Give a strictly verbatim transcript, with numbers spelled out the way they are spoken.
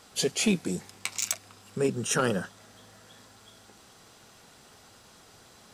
It's a cheapie, made in China.